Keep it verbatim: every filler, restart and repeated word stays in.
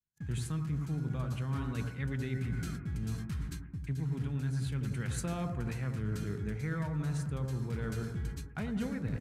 There's something cool about drawing like everyday people, you know? People who don't necessarily dress up or they have their, their, their hair all messed up or whatever. I enjoy that.